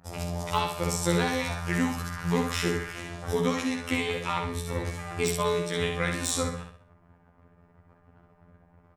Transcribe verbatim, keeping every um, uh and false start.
Автор сценария Люк Брукшир, художник Келли Армстронг, исполнительный продюсер